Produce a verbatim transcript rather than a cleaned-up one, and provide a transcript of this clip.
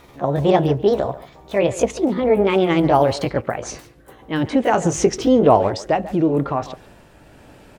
Well, the V W Beetle carried a one thousand six hundred ninety-nine dollars sticker price. Now in two thousand sixteen dollars, that Beetle would cost